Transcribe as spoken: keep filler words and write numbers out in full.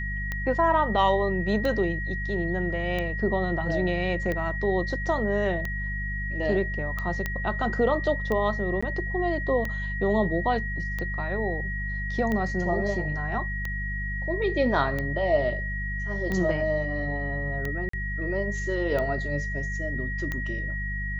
그 사람 나온 미드도 있, 있긴 있는데 그거는 네. 나중에 제가 또 추천을 네. 드릴게요. 가실 거. 약간 그런 쪽 좋아하시면 로맨틱 코미디 또 영화 뭐가 있- 있을까요? 기억나시는 거 혹시 저는 있나요? 코미디는 아닌데 사실 음, 네. 저는 로맨, 로맨스 영화 중에서 베스트는 노트북이에요.